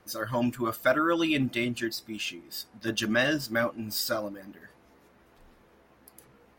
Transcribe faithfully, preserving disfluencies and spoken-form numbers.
are home to a federally endangered species, the Jemez Mountain salamander.